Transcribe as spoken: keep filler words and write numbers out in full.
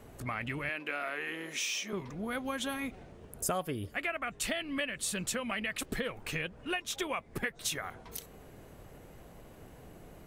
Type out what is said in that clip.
Mind you, and, uh, shoot, where was I? Selfie. I got about ten minutes until my next pill, kid. Let's do a picture.